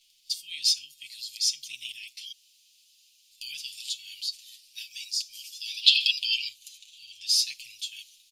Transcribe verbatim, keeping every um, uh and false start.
It's for yourself because we simply need a con both of the terms. That means multiplying the top and bottom of the second term.